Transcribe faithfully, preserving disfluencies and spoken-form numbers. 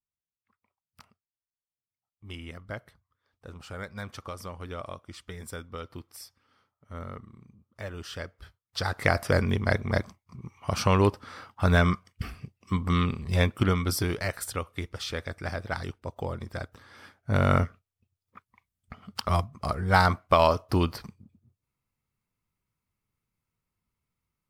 mélyebbek. Tehát most nem csak azon, hogy a, a kis pénzedből tudsz ö, erősebb csákját venni, meg, meg hasonlót, hanem m, ilyen különböző extra képességeket lehet rájuk pakolni. Tehát ö, a, a lámpa tud